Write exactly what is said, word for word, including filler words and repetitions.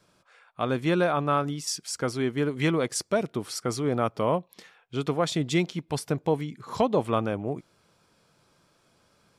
Ale wiele analiz wskazuje, wielu, wielu ekspertów wskazuje na to, że to właśnie dzięki postępowi hodowlanemu